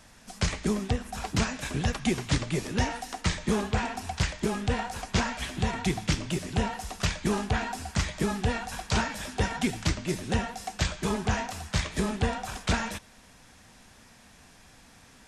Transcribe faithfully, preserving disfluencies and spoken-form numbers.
Your left, right, left, get it, get it, get it, left. Your right, your left, right, left, get it, get it, get it, left. Your right, your left, right, left, get it, get it, get it, left. Your right, your left, right.